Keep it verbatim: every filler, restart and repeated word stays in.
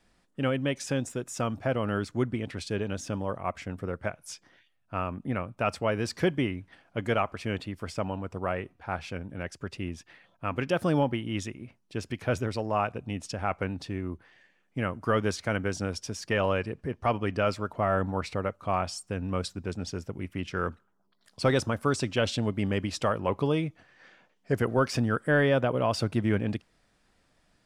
you know, it makes sense that some pet owners would be interested in a similar option for their pets. Um, you know, that's why this could be a good opportunity for someone with the right passion and expertise. Uh, but it definitely won't be easy, just because there's a lot that needs to happen to, you know, grow this kind of business, to scale it. It, it probably does require more startup costs than most of the businesses that we feature. So I guess my first suggestion would be maybe start locally. If it works in your area, that would also give you an indication